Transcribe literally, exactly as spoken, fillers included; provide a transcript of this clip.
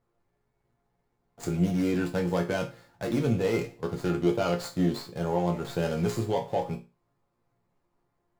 and mediators, things like that, uh, even they are considered to be without excuse and are all under sin. And this is what Paul can